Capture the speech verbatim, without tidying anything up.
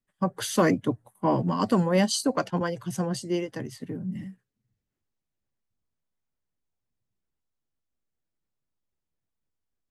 白菜とか、まあ、あともやしとかたまにかさ増しで入れたりするよね。